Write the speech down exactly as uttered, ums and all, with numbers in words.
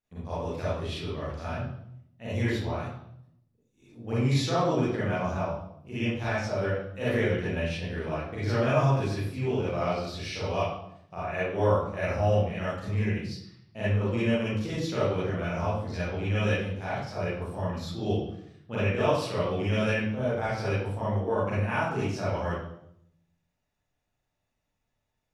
in public health issue of our time. And here's why. When you struggle with your mental health, it impacts other every other dimension of your life, because our mental health is the fuel that allows us to show up uh, at work, at home, in our communities. And we know when kids struggle with their mental health, for example, we know that impacts how they perform in school. When adults struggle, we know that impacts how they perform at work. When athletes have a hard